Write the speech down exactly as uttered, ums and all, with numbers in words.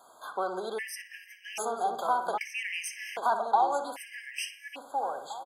where leaders and Catholics have already forged